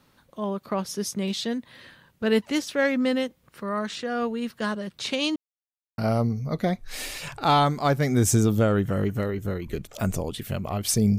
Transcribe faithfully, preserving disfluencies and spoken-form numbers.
all across this nation. But at this very minute, for our show, we've got to change. Um, okay. Um, I think this is a very, very, very, very good anthology film. I've seen